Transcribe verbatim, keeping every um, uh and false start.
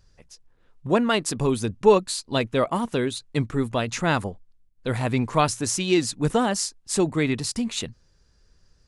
One might suppose that books, like their authors, improve by travel. Their having crossed the sea is, with us, so great a distinction.